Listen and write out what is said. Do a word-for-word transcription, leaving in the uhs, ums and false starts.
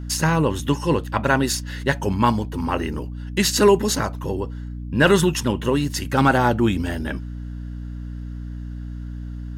Stálo vzducholoď Abramis jako mamut malinu. I s celou posádkou, nerozlučnou trojicí kamarádů jménem